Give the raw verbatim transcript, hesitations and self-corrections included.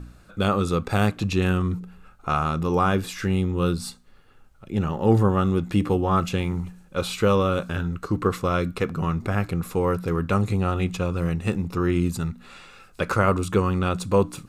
That was a packed gym. Uh, the live stream was, you know, overrun with people watching. Estrella and Cooper Flagg kept going back and forth. They were dunking on each other and hitting threes, and the crowd was going nuts. Both